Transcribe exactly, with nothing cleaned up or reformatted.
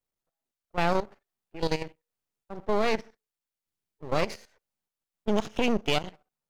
gweld gilydd, ond doedd, doedd, un o'ch ffrindiau